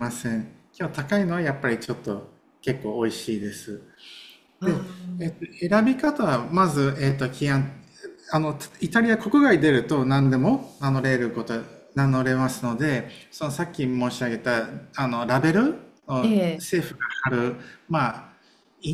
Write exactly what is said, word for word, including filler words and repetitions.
ません。今日高いのはやっぱりちょっと結構美味しいです。で、えっと、選び方はまず、えっと、キアン、あの、イタリア国外出ると何でも名乗れること、名乗れますので、そのさっき申し上げた、あの、ラベルをええ、政府が貼る、まあ、イ